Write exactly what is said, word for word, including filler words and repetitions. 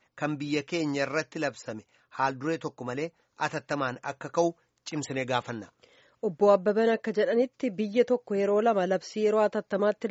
kan biyya keenya irratti labsame haal duree tokko malee atattamaan akka ka'u cimsinee gaafanna. Obbo Abbaban akka jedhanitti biyya tokko yeroo lama labsii yeroo atattamaatti